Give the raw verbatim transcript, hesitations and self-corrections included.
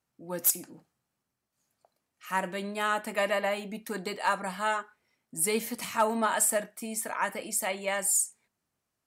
وصيو حربنيا تغدالاي بيتودد ابرها زي فتحاو ما اسرتي سرعه إساياس